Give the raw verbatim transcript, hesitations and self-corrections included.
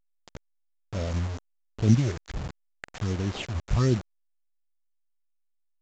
um, can do it. So they should encourage